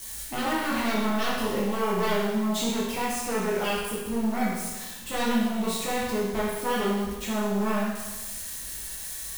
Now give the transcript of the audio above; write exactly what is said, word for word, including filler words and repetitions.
Abraham remarked in no way when she had cascaded off the blue months, driving him distracted by flirting with the charming wife.